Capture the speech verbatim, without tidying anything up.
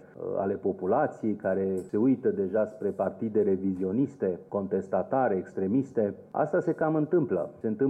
ale populației care se uită deja spre partide revizioniste, contestatare, extremiste. Asta se cam întâmplă. Se întâmplă